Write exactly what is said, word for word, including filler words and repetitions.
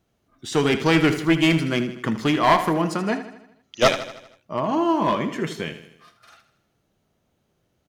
So they play their three games and then complete off for one Sunday? Yep. Oh, interesting.